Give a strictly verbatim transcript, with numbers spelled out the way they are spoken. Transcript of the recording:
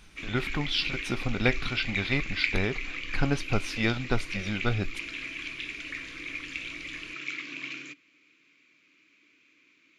die Lüftungsschlitze von elektrischen Geräten stellt, kann es passieren, dass diese überhitzen.